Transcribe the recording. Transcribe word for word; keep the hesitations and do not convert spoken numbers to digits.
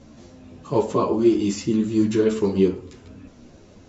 How Far away IS Hillview Drive from here